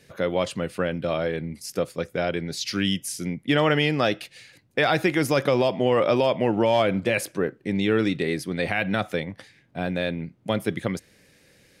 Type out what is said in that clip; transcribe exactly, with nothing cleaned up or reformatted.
I watched my friend die and stuff like that in the streets, and you know what I mean? Like, I think it was like a lot more, a lot more raw and desperate in the early days when they had nothing, and then once they become a